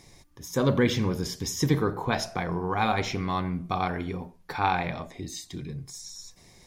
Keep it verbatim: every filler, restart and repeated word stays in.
The celebration was a specific request by Rabbi Shimon Bar Yochai of his students.